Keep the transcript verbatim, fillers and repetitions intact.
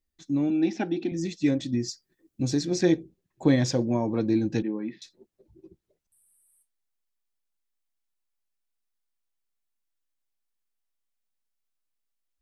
não, nem sabia que ele existia antes disso. Não sei se você conhece alguma obra dele anterior a isso.